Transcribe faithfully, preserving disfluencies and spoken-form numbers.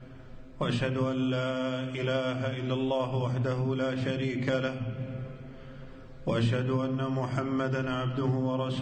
وأشهد أن لا إله إلا الله وحده لا شريك له، وأشهد أن محمدًا عبده ورسوله